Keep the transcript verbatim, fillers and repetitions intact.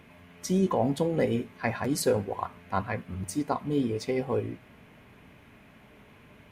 知講中你係喺上環，但係唔知搭咩野車去